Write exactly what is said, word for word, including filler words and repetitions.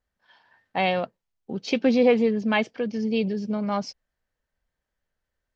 É, o tipo de resíduos mais produzidos no nosso